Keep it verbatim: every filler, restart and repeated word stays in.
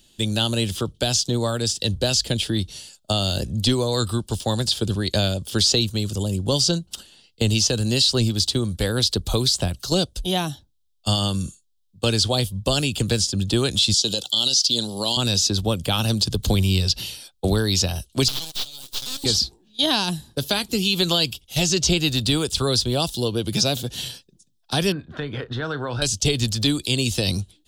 being nominated for Best New Artist and Best Country uh, Duo or Group Performance for the re, uh, for Save Me with Lainey Wilson. And he said initially he was too embarrassed to post that clip. Yeah. Um, but his wife, Bunny, convinced him to do it. And she said that honesty and rawness is what got him to the point he is, where he's at. Which is... Yeah. The fact that he even like hesitated to do it throws me off a little bit because I've, I didn't think Jelly Roll hesitated to do anything